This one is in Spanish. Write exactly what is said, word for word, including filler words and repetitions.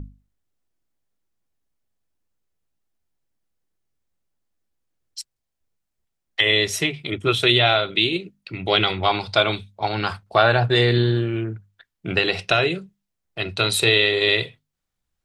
Eh, sí, incluso ya vi, bueno, vamos a estar un- a unas cuadras del, del estadio, entonces